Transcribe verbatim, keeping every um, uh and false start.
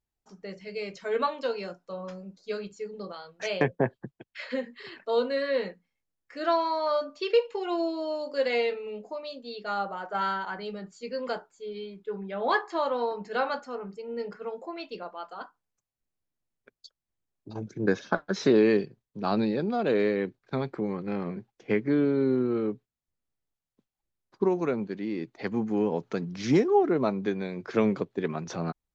그때 되게 절망적이었던 기억이 지금도 나는데 너는 그런 티비 프로그램 코미디가 맞아? 아니면 지금같이 좀 영화처럼 드라마처럼 찍는 그런 코미디가 맞아? 난 근데 사실 나는 옛날에 생각해보면은 개그 프로그램들이 대부분 어떤 유행어를 만드는 그런 것들이 많잖아.